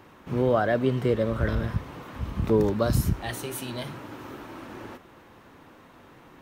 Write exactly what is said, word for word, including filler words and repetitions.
वो आ रहा है अभी अंधेरे में खड़ा हुआ है। तो बस ऐसे ही सीन है।